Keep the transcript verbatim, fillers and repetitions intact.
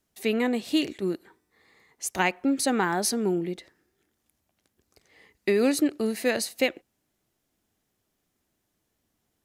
fingrene helt ud. Stræk dem så meget som muligt. Øvelsen udføres fem